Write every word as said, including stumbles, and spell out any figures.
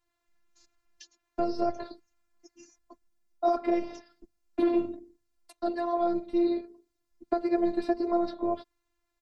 Ok, andiamo avanti praticamente settimana scorsa.